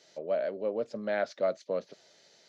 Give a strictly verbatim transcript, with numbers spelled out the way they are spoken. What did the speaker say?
What, what what's a mascot supposed to